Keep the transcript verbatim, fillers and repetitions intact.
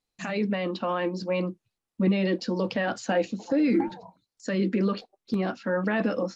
caveman times when we needed to look out, say, for food. So you'd be looking out for a rabbit or